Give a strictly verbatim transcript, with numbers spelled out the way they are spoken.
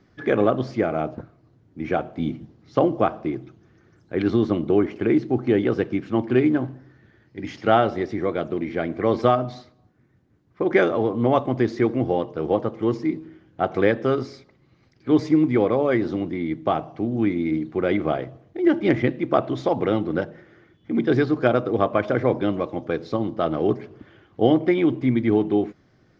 que era lá do Ceará, de Jati, só um quarteto. Aí eles usam dois, três, porque aí as equipes não treinam, eles trazem esses jogadores já entrosados. Foi o que não aconteceu com o Rota. O Rota trouxe atletas, trouxe um de Oroz, um de Patu e por aí vai. Ainda tinha gente de Patu sobrando, né? E muitas vezes o cara, o rapaz está jogando uma competição, não está na outra. Ontem o time de Rodolfo